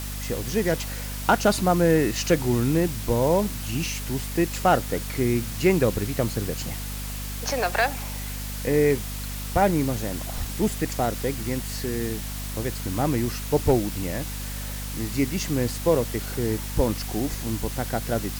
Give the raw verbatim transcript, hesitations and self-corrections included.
się odżywiać, a czas mamy szczególny, bo dziś tłusty czwartek. Dzień dobry, witam serdecznie. Dzień dobry. Pani Marzeno, tłusty czwartek, więc powiedzmy mamy już popołudnie. Zjedliśmy sporo tych pączków, bo taka tradycja